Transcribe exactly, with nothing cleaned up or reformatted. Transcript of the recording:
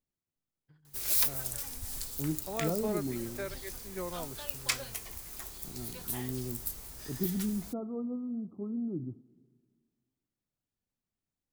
Ha. Onu Ama sonra bilgisayara geçince ona alıştım yani. Ha, anladım. E peki bilgisayarda oynadığın ilk oyun neydi?